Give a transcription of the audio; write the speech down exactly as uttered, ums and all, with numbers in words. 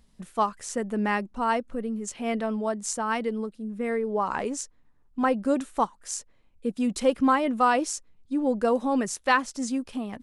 Fox, said the magpie, putting his hand on one side and looking very wise. My good Fox, if you take my advice, you will go home as fast as you can.